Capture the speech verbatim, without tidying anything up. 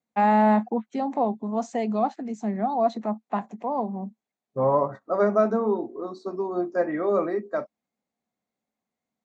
Ah, curti um pouco. Você gosta de São João? Gosta de ir pra parte do povo? Gosto. Na verdade, eu, eu sou do interior ali,